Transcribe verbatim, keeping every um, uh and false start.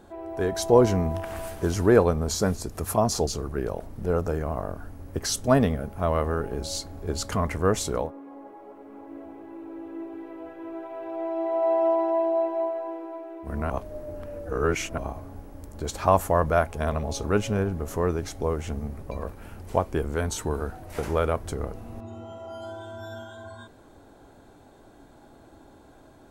The explosion is real in the sense that the fossils are real. There they are. Explaining it, however, is, is controversial. We're not sure just how far back animals originated before the explosion or what the events were that led up to it.